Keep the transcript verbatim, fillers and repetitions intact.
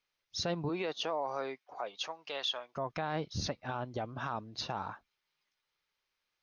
細妹約左我去葵涌嘅上角街食晏飲下午茶